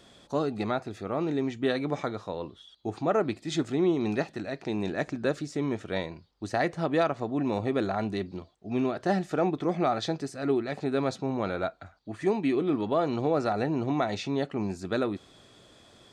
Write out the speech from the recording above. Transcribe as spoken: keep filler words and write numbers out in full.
قائد جماعة الفيران اللي مش بيعجبه حاجة خالص. وفي مرة بيكتشف ريمي من ريحة الأكل إن الأكل ده فيه سم فران، وساعتها بيعرف أبوه الموهبة اللي عند ابنه، ومن وقتها الفيران بتروح له علشان تسأله الأكل ده مسموم ولا لأ. وفي يوم بيقول للبابا إن هو زعلان إن هم عايشين ياكلوا من الزبالة